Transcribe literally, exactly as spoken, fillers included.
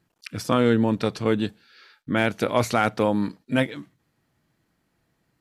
Ezt nagyon jól mondtad, hogy mert azt látom, ne,